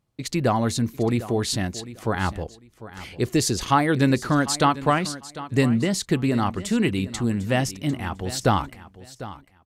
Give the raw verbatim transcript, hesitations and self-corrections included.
sixty dollars and forty-four cents for Apple. If this is higher than the current stock price, then this could be an opportunity to invest in Apple stock.